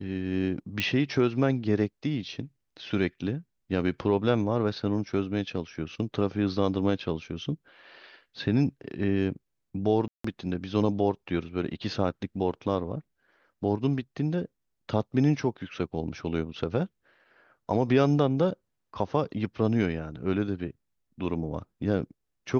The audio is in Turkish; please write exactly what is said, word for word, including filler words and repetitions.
e, bir şeyi çözmen gerektiği için sürekli ya bir problem var ve sen onu çözmeye çalışıyorsun. Trafiği hızlandırmaya çalışıyorsun. Senin e, board bittiğinde biz ona board diyoruz. Böyle iki saatlik boardlar var. Board'un bittiğinde tatminin çok yüksek olmuş oluyor bu sefer. Ama bir yandan da kafa yıpranıyor yani. Öyle de bir durumu var. Yani çok